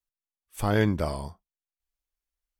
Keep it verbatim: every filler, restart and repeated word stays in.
Fallen dar.